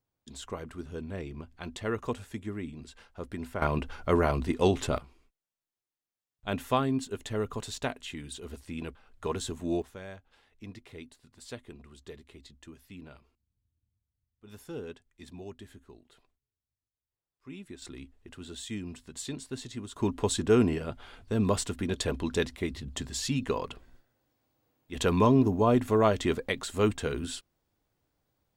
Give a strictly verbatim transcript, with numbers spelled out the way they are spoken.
inscribed with her name, and terracotta figurines have been found around the altar. And finds of terracotta statues of Athena, goddess of warfare, indicate that the second was dedicated to Athena. But the third is more difficult. Previously, it was assumed that since the city was called Posidonia, there must have been a temple dedicated to the sea god. Yet among the wide variety of ex-votos,